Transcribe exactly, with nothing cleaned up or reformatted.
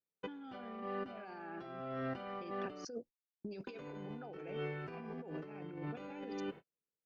Ôi, thế là thì thật sự nhiều khi em cũng muốn đổi đấy, em muốn đổi là đường quét rác cho chị.